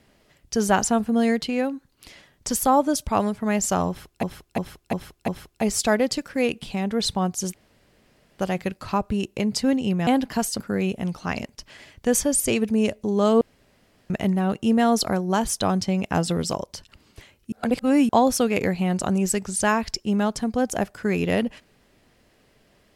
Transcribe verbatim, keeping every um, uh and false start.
Does that sound familiar to you? To solve this problem for myself, I started to create canned responses that I could copy into an email and custom query and client. This has saved me loads, and now emails are less daunting as a result. You can also get your hands on these exact email templates I've created